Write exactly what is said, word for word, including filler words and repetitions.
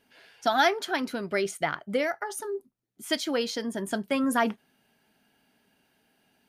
So I'm trying to embrace that. There are some situations and some things I